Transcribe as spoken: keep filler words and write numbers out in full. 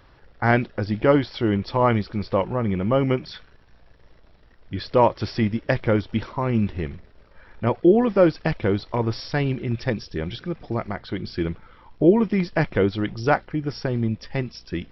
and as he goes through in time, he's going to start running in a moment, you start to see the echoes behind him. Now all of those echoes are the same intensity. I'm just going to pull that back so we can see them. All of these echoes are exactly the same intensity